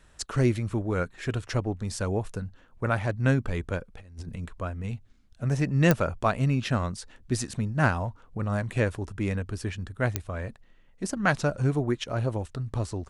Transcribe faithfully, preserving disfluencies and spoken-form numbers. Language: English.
Its craving for work should have troubled me so often when I had no paper, pens and ink by me, and that it never, by any chance, visits me now when I am careful to be in a position to gratify it, is a matter over which I have often puzzled.